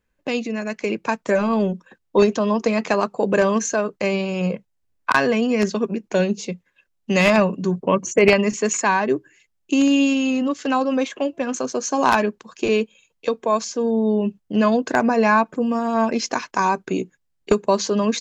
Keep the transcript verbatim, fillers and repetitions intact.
depende, né, daquele patrão, ou então não tem aquela cobrança é, além exorbitante, né, do quanto seria necessário, e no final do mês compensa o seu salário, porque eu posso não trabalhar para uma startup, eu posso não